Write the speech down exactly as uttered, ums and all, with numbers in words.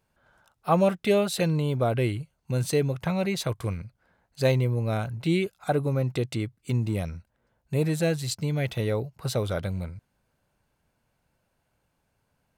अमर्त्य सेननि बादै मोनसे मोखथाङारि सावथुन, जायनि मुङा दि आर्गुमेन्टेटिव इन्डियान, नैरोजा जिस्नि मायथाइयाव फोसाव जादोंमोन।